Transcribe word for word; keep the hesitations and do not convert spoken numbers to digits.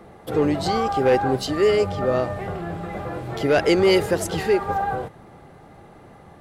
Ce qu'on lui dit, qu'il va être motivé, qu'il va, qu'il va aimer faire ce qu'il fait, quoi.